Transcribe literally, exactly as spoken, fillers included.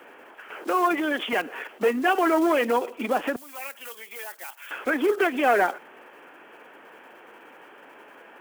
No, ellos decían, vendamos lo bueno y va a ser muy barato lo que queda acá. Resulta que ahora